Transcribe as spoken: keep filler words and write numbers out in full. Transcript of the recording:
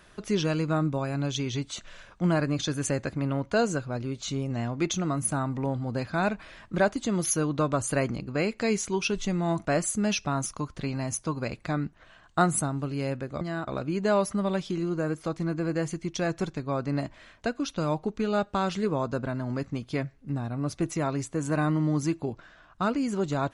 Želi vam Bojana Žižić. U narednih šezdesetak minuta, zahvaljujući neobičnom ansamblu Mudehar, vratit ćemo se u doba srednjeg veka i slušat ćemo pesme španskog trinaestog veka. Ansambl je Begoña Olavide osnovala hiljadu devetsto devedeset četvrte. godine, tako što je okupila pažljivo odabrane umetnike, naravno specijaliste za ranu muziku, ali i izvođače